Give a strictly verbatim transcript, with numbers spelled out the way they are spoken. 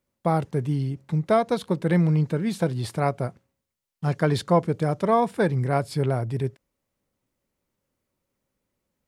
parte di puntata ascolteremo un'intervista registrata al Caleidoscopio Teatro Off. Ringrazio la direttrice